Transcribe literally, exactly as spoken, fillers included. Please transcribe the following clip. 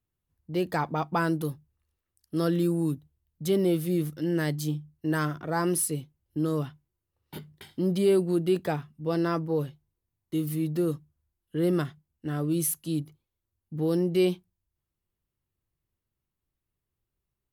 dịka Kpakpando, Nollywood, Genevieve Nnaji na Ramsey Nouah. Ndị egwu dịka Burna Boy, Davido, Rema na Wizkid bụ ndị